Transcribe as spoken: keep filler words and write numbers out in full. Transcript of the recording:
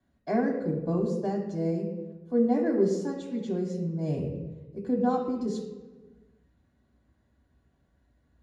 Eric could boast that day, for never was such rejoicing made. It could not be described.